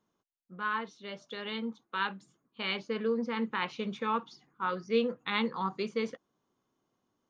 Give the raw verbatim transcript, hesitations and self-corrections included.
Bars, restaurants, pubs, hair salons and fashion shops, housing and offices.